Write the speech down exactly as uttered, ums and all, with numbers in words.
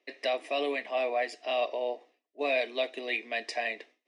The following highways are or were locally maintained.